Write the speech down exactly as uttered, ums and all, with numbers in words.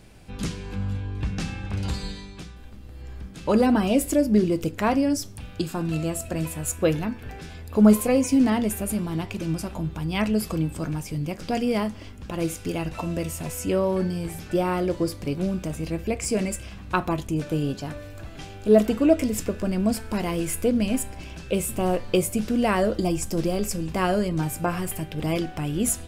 Hola maestros, bibliotecarios y familias Prensa Escuela. Como es tradicional, esta semana queremos acompañarlos con información de actualidad para inspirar conversaciones, diálogos, preguntas y reflexiones a partir de ella. El artículo que les proponemos para este mes está, es titulado La historia del soldado de más baja estatura del país,